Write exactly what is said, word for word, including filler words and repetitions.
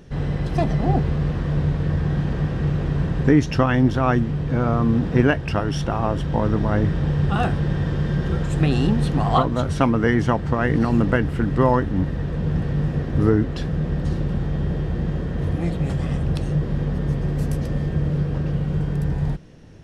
These trains are um, electrostars, by the way. Oh, which means what? That some of these operating on the Bedford-Brighton route. Where's my